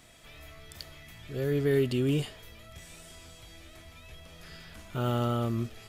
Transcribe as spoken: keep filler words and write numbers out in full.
Very, very dewy. Um,